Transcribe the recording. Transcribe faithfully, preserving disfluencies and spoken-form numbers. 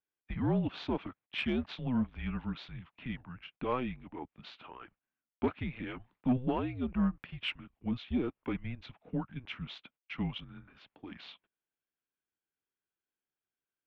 The Earl of Suffolk, Chancellor of the University of Cambridge, dying about this time, Buckingham, though lying under impeachment, was yet, by means of court interest, chosen in his place.